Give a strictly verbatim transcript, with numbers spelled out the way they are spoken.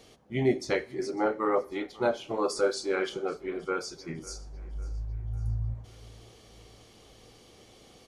Unitec is a member of the International Association of Universities.